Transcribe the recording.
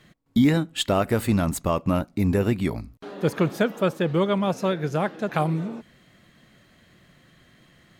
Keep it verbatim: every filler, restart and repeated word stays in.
Ihr starker Finanzpartner in der Region. Das Konzept, was der Bürgermeister gesagt hat, kam